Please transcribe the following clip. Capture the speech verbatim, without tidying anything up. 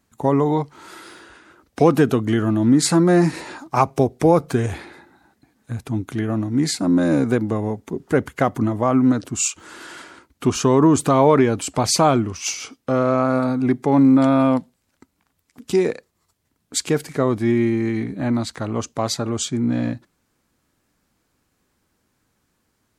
οικόλογο, πότε τον κληρονομήσαμε, από πότε τον κληρονομήσαμε, δεν, πρέπει κάπου να βάλουμε τους, τους ορούς, τα όρια, τους πασάλους. Ε, λοιπόν, ε, και σκέφτηκα ότι ένας καλός πάσαλος είναι